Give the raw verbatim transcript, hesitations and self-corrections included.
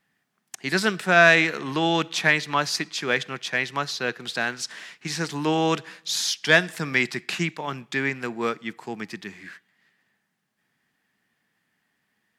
He doesn't pray, Lord, change my situation or change my circumstance. He says, Lord, strengthen me to keep on doing the work you've called me to do.